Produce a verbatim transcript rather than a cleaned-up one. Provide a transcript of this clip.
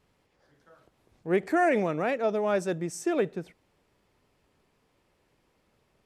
Recurring. Recurring one, right? Otherwise, it'd be silly to. Th